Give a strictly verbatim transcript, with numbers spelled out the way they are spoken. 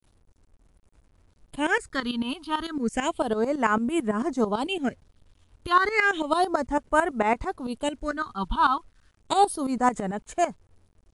ખાસ કરીને જ્યારે મુસાફરોએ લાંબી રાહ જોવાની હોય ત્યારે આ હવાઈ મથક પર બેઠક વિકલ્પોનો અભાવ અસુવિધાજનક છે.